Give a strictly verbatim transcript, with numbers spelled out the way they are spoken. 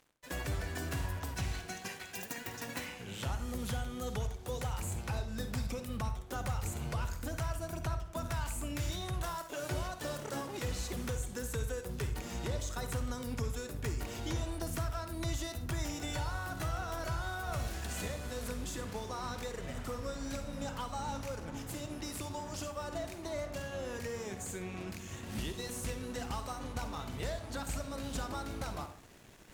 Жаным жанны бот боласың, әлі бір күн бақта басың, бақты қазір таппағасың, мен қатып отырам. Ешкім бізді сөз өтпей, еш қайсының көз өтпей, енді саған не жетпейді ақырам. Сен өзіңше бола берме, көңіліңе ала көрме, сендей сұлу жоқ әлемде бөлексің. Не десем де алаңдама, мен жақсымын жамандама.